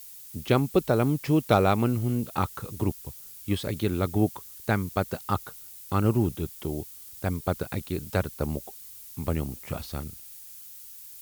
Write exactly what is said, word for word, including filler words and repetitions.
جھمپہ تلم چھُ تالامن ہُنٛد اکھ گروپ یُس اکہِ لغوُک، تَمہِ پتہٕ اکھ انودھرتمُک تہٕ تَمہِ پتہٕ اکہِ دھرتمُک بنیومُت چھُ آسان۔